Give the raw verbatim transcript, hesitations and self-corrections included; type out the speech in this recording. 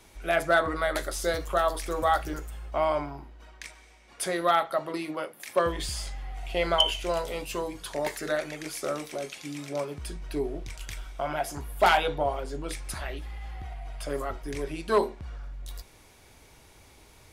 last battle of the night, like I said, crowd was still rocking. Um, Tay-Rock, I believe, went first. Came out strong intro. He talked to that nigga Surf like he wanted to do. Um, had some fire bars. It was tight. Tay-Rock did what he do.